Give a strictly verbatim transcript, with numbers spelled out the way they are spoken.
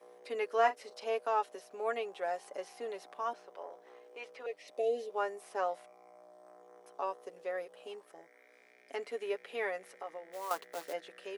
To neglect to take off this morning dress as soon as possible is to expose oneself, often very painful, and to the appearance of a want of education.